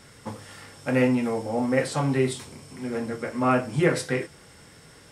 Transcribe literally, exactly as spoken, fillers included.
And then, you know, we all met some days when they're a bit mad in here,